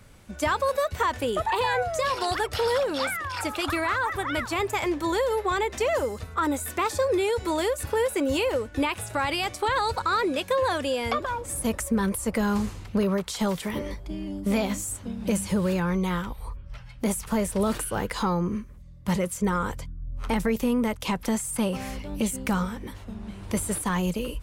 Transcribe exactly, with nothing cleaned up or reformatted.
Double the puppy and double the clues to figure out what Magenta and Blue want to do on a special new Blue's Clues and You next Friday at twelve on Nickelodeon. Six months ago, we were children. This is who we are now. This place looks like home, but it's not. Everything that kept us safe is gone. The society,